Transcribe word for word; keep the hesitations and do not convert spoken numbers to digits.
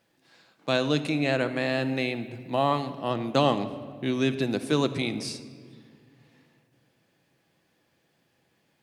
by looking at a man named Mang Andong, who lived in the Philippines.